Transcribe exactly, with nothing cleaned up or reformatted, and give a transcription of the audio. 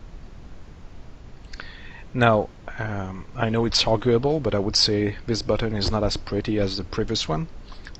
Now, um, I know it's arguable, but I would say this button is not as pretty as the previous one.